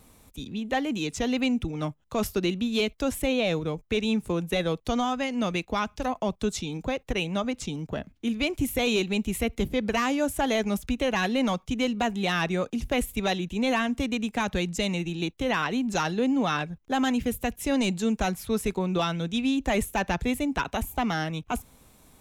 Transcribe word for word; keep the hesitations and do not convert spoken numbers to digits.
dalle dieci alle ventuno. Costo del biglietto sei euro. Per info zero otto nove nove quattro otto cinque tre nove cinque. Il ventisei e il ventisette febbraio Salerno ospiterà le Notti del Bagliario, il festival itinerante dedicato ai generi letterari giallo e noir. La manifestazione, giunta al suo secondo anno di vita, è stata presentata stamani.